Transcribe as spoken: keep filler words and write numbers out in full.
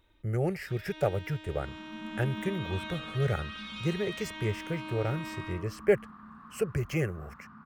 میون شُر چُھ توجہ دوان، امہ کنۍ گوس بہٕ حٲران ییٚلہ مےٚ أکس پیشکش دوران سٹیجس پیٹھ سُہ بے چین وُچھ۔